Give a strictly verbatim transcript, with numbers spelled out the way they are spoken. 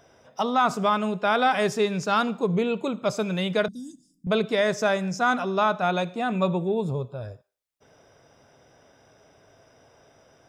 अल्लाह सुब्हानहू ताला ऐसे इंसान को बिल्कुल पसंद नहीं करते, बल्कि ऐसा इंसान अल्लाह ताला के यहाँ मबगूज़ होता है।